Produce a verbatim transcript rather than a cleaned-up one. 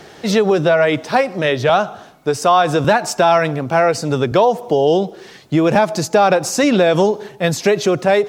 Measure with a tape measure the size of that star in comparison to the golf ball, you would have to start at sea level and stretch your tape